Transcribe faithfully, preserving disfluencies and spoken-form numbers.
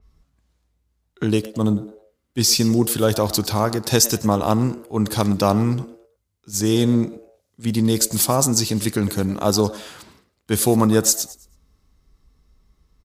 legt man ein bisschen Mut vielleicht auch zutage, testet mal an und kann dann sehen, wie die nächsten Phasen sich entwickeln können. Also bevor man jetzt